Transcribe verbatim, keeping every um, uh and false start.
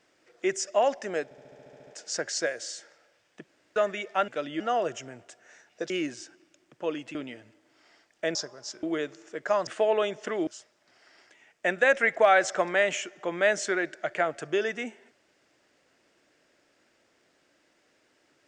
Its ultimate success depends on the acknowledgement that it is a political union and consequences with the Council following through. And that requires commens commensurate accountability